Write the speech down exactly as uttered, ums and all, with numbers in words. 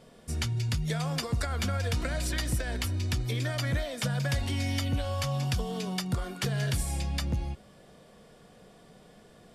Young go come, no the press reset. In every days I beg you, no contest.